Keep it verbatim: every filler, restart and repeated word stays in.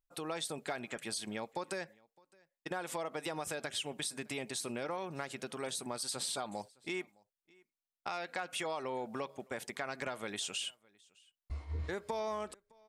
τουλάχιστον κάνει κάποια ζημιά. Οπότε, την άλλη φορά, παιδιά, άμα θέλετε να χρησιμοποιήσετε τι εν τι στο νερό, να έχετε τουλάχιστον μαζί σας σάμο. Ή α, κάποιο άλλο μπλοκ που πέφτει, κάνα gravel ίσως. Λοιπόν,